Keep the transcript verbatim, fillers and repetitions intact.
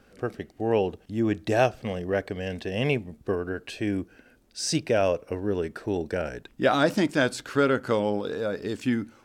perfect world, you would definitely recommend to any birder to seek out a really cool guide. Yeah, I think that's critical. Uh, if you